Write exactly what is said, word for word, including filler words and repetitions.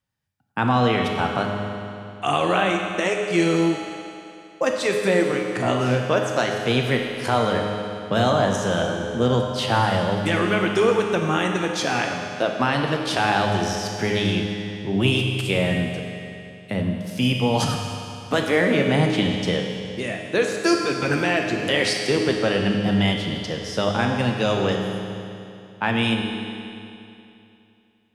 I'm all ears, Papa. All right, thank you. What's your favorite color? What's my favorite color? Well, as a little child... Yeah, remember, do it with the mind of a child. The mind of a child is pretty weak and... and feeble, but very imaginative. Yeah, they're stupid, but imaginative. They're stupid, but imaginative. So I'm gonna go with... I mean...